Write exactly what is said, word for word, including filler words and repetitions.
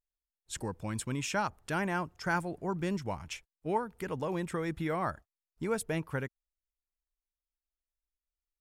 Score points when you shop, dine out, travel, or binge watch. Or get a low intro A P R. U S Bank Credit